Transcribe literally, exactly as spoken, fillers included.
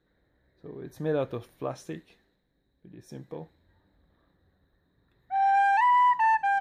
So it's made out of plastic, pretty simple.